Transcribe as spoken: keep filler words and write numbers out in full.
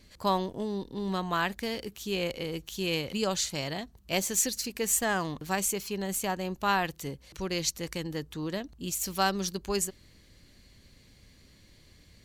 com um, uma marca que é, que é Biosfera. Essa certificação vai ser financiada em parte por esta candidatura e se vamos depois